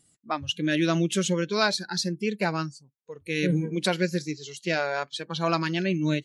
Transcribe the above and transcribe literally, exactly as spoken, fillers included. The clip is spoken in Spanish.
vamos, que me ayuda mucho, sobre todo a, a sentir que avanzo, porque uh-huh. muchas veces dices, hostia, se ha pasado la mañana y no he